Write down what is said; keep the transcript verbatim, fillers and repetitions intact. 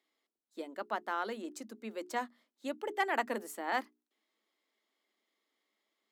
எங்க பார்த்தாலும் எச்சி துப்பி வச்சா எப்படித்தான் நடக்கிறது சார்?